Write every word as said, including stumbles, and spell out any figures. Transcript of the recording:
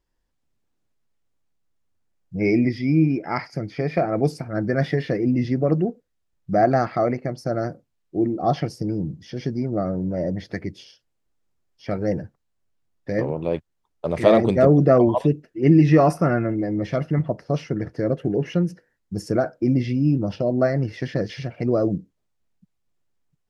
هي ال جي احسن شاشه. انا بص، احنا عندنا شاشه ال جي برضو بقى لها حوالي كام سنه، قول عشر سنين. الشاشه دي ما ما ما اشتكتش، شغاله، طب فاهم؟ والله انا فعلا كنت كجوده مستغرب. وصوت ال جي اصلا انا م- مش عارف ليه ما حطيتهاش في الاختيارات والاوبشنز. بس لا، ال جي ما شاء الله، يعني الشاشه الشاشه حلوه قوي.